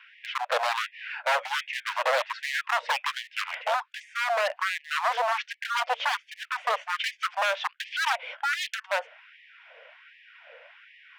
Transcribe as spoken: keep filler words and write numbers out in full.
Вы же можете принять участие, непосредственно участие в нашем эфире, мы от вас